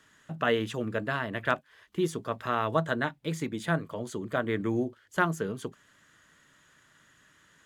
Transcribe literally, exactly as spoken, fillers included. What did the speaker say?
ไปชมกันได้นะครับที่สุขภาวัฒนะ Exhibition ของศูนย์การเรียนรู้สร้างเสริมสุข